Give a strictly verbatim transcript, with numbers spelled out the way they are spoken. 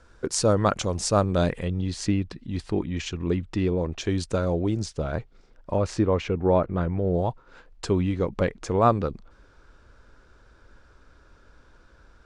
so much on Sunday, and you said you thought you should leave deal on Tuesday or Wednesday, I said I should write no more till you got back to London.